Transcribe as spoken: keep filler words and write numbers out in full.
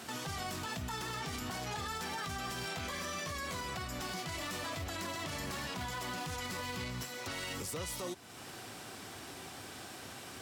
За стол...